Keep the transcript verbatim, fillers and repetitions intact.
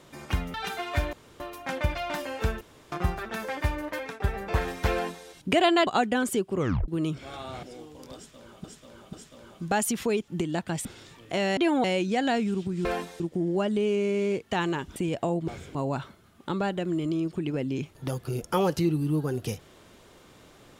Garanna a danser kurol guni basi foi de la cas euh yala yurugu yurugu wale tana c'est aw mawa amba dam ne ni Coulibaly donc an wati yurugu gon ke